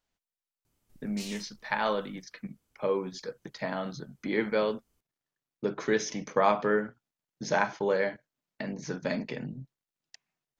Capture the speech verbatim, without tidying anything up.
The municipality is composed of the towns of Beerveld, Le Christe proper, Zaffelare, and Zevenken.